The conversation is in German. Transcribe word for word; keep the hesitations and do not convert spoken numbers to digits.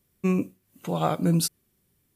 boah, mit dem